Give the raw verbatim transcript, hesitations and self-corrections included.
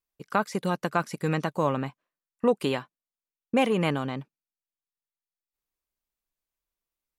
kaksituhattakaksikymmentäkolme. Lukija Meri Nenonen.